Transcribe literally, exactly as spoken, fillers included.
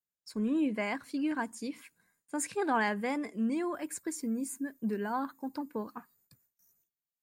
Son univers figuratif s'inscrit dans la veine néo-expressionnisme de l'art contemporain.